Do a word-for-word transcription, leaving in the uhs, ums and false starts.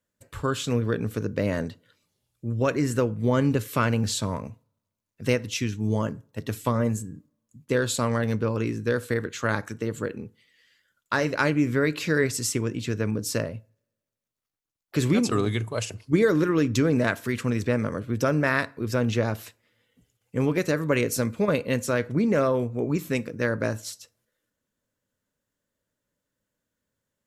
personally written for the band, what is the one defining song? If they have to choose one that defines their songwriting abilities, their favorite track that they've written, I, I'd be very curious to see what each of them would say. Because we, that's a really good question. We are literally doing that for each one of these band members. We've done Matt, we've done Jeff, and we'll get to everybody at some point. And it's like, we know what we think their best